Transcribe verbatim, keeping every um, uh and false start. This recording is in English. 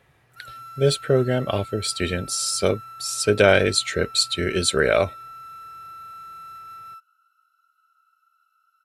This program offers students subsidized trips to Israel.